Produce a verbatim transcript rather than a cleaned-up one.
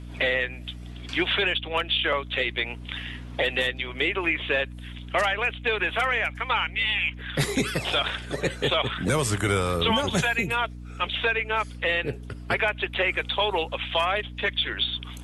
and you finished one show taping, and then you immediately said, all right, let's do this. Hurry up. Come on. Yeah. so, so that was a good... Uh, so I'm setting up. I'm setting up, and I got to take a total of five pictures